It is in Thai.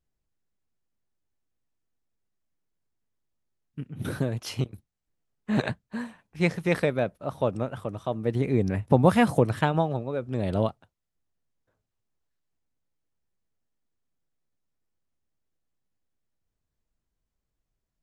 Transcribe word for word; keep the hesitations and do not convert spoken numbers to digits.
เออจริงพี่พี่เคยแบบขนขนคอมไปที่อื่นไหมผมก็แค่ขนข้ามห้องผมก็แบบเหนื่อยแล้วอะ